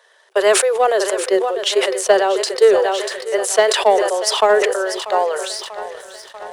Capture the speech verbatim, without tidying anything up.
But every one of them did what she had set out to do, and sent home those hard-earned dollars.